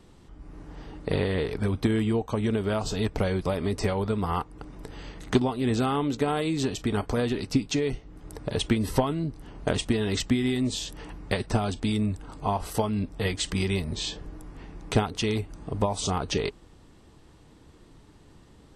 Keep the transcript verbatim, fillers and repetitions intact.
Uh, they'll do Yoker University proud, let me tell them that. Good luck in your exams, guys. It's been a pleasure to teach you. It's been fun. It's been an experience. It has been a fun experience. Catchy, Versace.